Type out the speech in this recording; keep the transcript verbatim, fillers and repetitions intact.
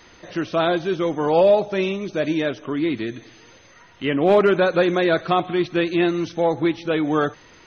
exercises over all things that He has created in order that they may accomplish the ends for which they were